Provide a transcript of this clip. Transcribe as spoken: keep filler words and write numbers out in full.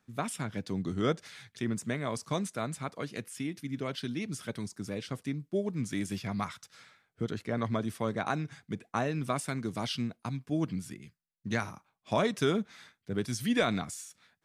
Wasserrettung gehört. Clemens Menger aus Konstanz hat euch erzählt, wie die Deutsche Lebensrettungsgesellschaft den Bodensee sicher macht. Hört euch gerne nochmal die Folge an, mit allen Wassern gewaschen am Bodensee. Ja, heute, da wird es wieder nass.